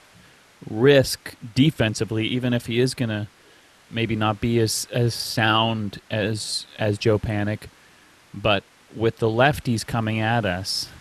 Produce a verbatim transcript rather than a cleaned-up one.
risk defensively, even if he is going to maybe not be as as sound as as Joe Panik. But with the lefties coming at us,